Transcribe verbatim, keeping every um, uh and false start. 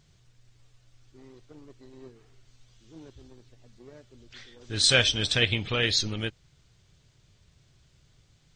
This session is taking place in the midst